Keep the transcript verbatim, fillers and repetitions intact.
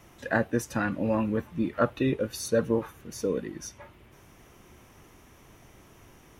at this time along with the update of several facilities.